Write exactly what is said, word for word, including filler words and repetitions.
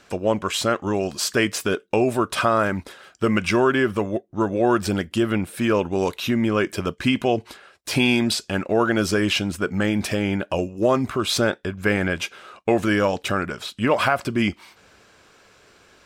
The one percent rule states that over time, the majority of the w- rewards in a given field will accumulate to the people, teams, and organizations that maintain a one percent advantage over the alternatives. You don't have to be